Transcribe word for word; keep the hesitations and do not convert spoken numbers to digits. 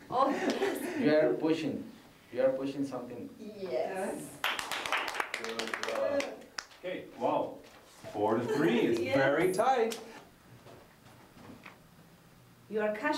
Oh, yes. You are pushing. You are pushing something. Yes. Good job. Okay, wow. Four to three. It's yes. very tight. You are cashing.